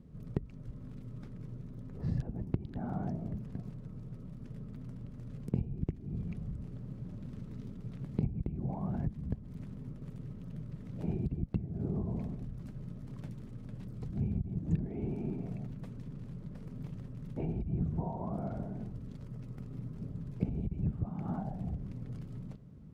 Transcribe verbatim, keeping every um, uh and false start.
seventy-nine, eighty, eighty-one, eighty-two, eighty-three, eighty-four, eighty-five,